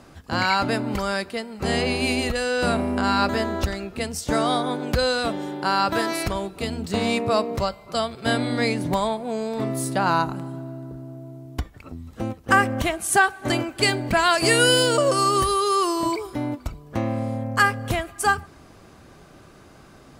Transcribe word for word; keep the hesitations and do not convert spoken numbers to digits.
I've been working later, I've been drinking stronger, I've been smoking deeper, but the memories won't stop. I can't stop thinking about you. I can't stop